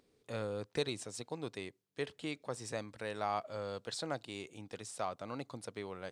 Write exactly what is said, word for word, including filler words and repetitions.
Ehm, Teresa, secondo te perché quasi sempre la, ehm, persona che è interessata non è consapevole